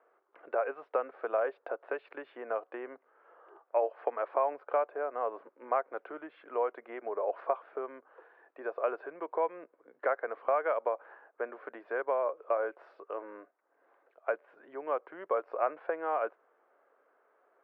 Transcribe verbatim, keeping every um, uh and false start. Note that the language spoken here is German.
Da ist es dann vielleicht tatsächlich, je nachdem, auch vom Erfahrungsgrad her, ne, also es mag natürlich Leute geben oder auch Fachfirmen, die das alles hinbekommen, gar keine Frage, aber wenn du für dich selber als, ähm, als junger Typ, als Anfänger, als